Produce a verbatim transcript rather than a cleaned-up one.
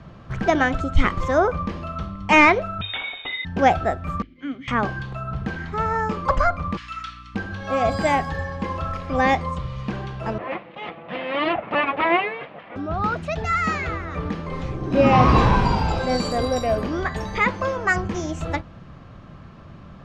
the monkey capsule, and wait, let's mm, help. Help. Up. Yeah, so let's um, more to that. Yeah, there's a little purple monkey stuck